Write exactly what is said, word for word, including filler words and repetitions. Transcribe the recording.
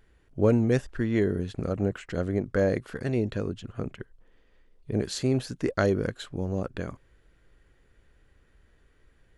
One myth per year is not an extravagant bag for any intelligent hunter, and it seems that the ibex will not doubt.